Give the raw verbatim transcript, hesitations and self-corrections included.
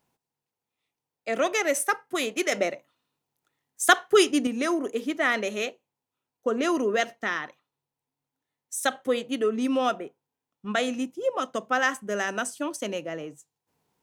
e rogere sappo e ɗiɗiɓere sappo e ɗiɗi lewru e hitande he ko lewru wertare sappo e ɗiɗo limoɓe mbaylitima to Place de la Nation sénégalaise